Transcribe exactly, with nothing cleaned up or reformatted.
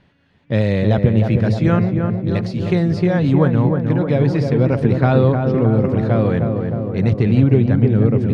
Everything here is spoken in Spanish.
Eh, la planificación, la exigencia, y bueno, creo que a veces se ve reflejado, yo lo veo reflejado en, en este libro y también lo veo reflejado